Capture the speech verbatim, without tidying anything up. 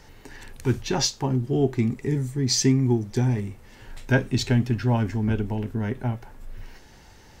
But just by walking every single day, that is going to drive your metabolic rate up.